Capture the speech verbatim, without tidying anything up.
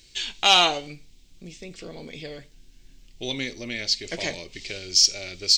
Um, let me think for a moment here. Well, let me let me ask you a follow-up, okay. because uh, this